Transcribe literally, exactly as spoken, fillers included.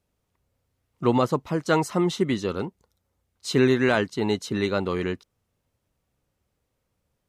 로마서 팔 장 삼십이 절은 진리를 알지니 진리가 너희를